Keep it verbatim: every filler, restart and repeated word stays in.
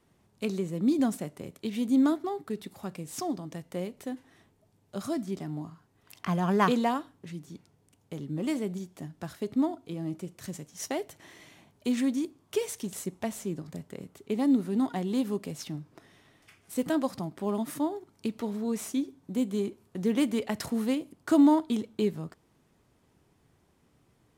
Elle les a mis dans sa tête. Et je lui ai dit, maintenant que tu crois qu'elles sont dans ta tête, redis-la moi. Alors là... Et là, je lui ai dit, elle me les a dites parfaitement et on était très satisfaite. Et je lui ai dit, qu'est-ce qu'il s'est passé dans ta tête? Et là, nous venons à l'évocation. C'est important pour l'enfant et pour vous aussi d'aider, de l'aider à trouver comment il évoque.